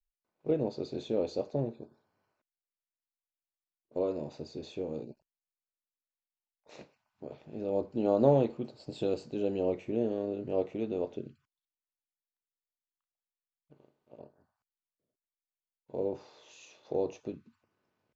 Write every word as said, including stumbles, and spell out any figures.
Oui, non, ça c'est sûr et certain. Donc, ouais, non, ça c'est sûr. Ouais. Ouais. Ils ont tenu un an, écoute, ça, c'est c'est déjà miraculé, hein, miraculé d'avoir tenu. Oh, oh, tu peux.